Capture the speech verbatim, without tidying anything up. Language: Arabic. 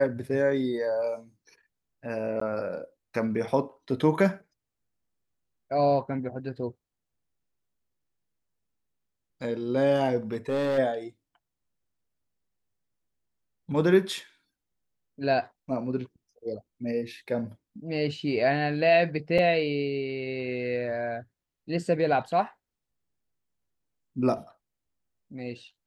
بتاعي آه، آه، كان بيحط توكة. اه كان بيحط توب. اللاعب بتاعي مودريتش. لا. لا مودريتش. ماشي كمل. ماشي، انا اللاعب بتاعي آه، لسه بيلعب صح؟ لا. ماشي.